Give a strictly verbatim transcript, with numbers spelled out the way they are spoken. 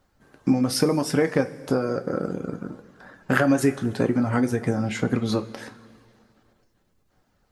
ممثلة مصرية كانت آه، غمزت له تقريبا او حاجة زي كده، انا مش فاكر بالظبط.